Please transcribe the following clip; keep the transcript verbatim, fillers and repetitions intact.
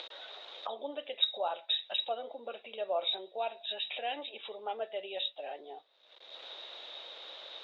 Alguns d'aquests quarks es poden convertir llavors en quarks estranys i formar matèria estranya.